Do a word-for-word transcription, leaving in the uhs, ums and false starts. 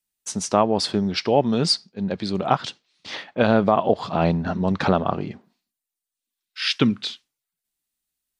Star Wars Film gestorben ist, in Episode acht, äh, war auch ein Mon Calamari. Stimmt.